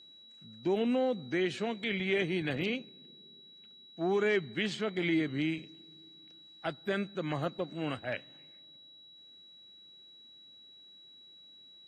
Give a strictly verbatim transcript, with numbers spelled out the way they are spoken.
दोनों देशों के लिए ही नहीं, पूरे विश्व के लिए भी अत्यंत महत्वपूर्ण है।